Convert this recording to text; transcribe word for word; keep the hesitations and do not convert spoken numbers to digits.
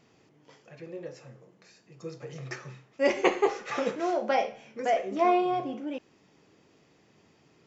I don't think that's how it works. It goes by income. No, but but ya ya ya they do